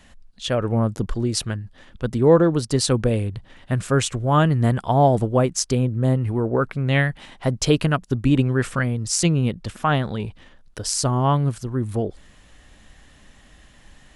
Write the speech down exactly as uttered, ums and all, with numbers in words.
shouted one of the policemen, but the order was disobeyed, and first one and then all the white-stained men who were working there had taken up the beating refrain, singing it defiantly, the song of the revolt.